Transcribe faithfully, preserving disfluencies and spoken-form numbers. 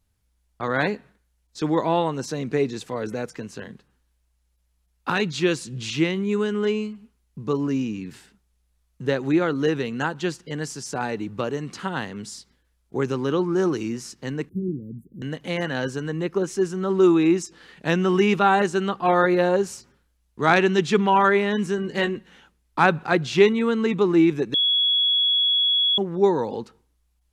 All right? So we're all on the same page as far as that's concerned. I just genuinely believe that we are living not just in a society, but in times where the little Lilies and the Calebs and the Annas and the Nicholases and the Louis and the Levis and the Arias, right, and the Jamarians, and, and I, I genuinely believe that in a world